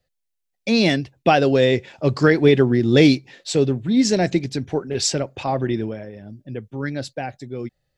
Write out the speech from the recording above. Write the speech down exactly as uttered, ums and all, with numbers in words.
And by the way, a great way to relate. So the reason I think it's important to set up poverty the way I am and to bring us back to go,